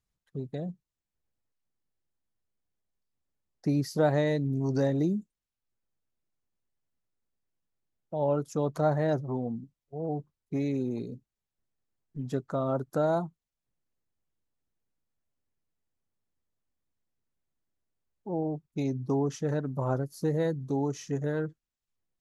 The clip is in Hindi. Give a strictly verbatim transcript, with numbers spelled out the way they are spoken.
ठीक है। तीसरा है न्यू दिल्ली। और चौथा है रोम। ओके। जकार्ता। ओके, दो शहर भारत से है, दो शहर